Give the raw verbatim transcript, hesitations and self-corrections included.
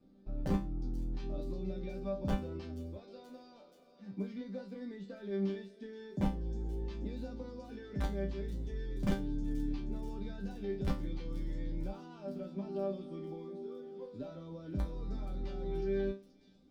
А словно клятва подана, пацана. Мы жгли костры, мечтали вместе, не забывали время чести. Но вот гадали до стрелу, и нас размазало судьбой. Здорово, Лёха, как жизнь.